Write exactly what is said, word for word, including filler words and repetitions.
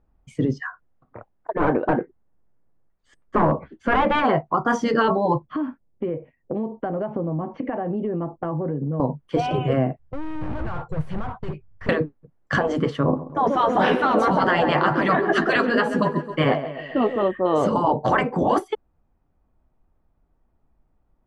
するじあるあるある。ゃん。そう。それで、私がもう、はっって思ったのが、その街から見るマッターホルンの景色で、山がこう迫ってくる感じでしょ。そうそうそう、そう、壮大で迫力、迫力がすごくって、そうそうそう。そう、これ合成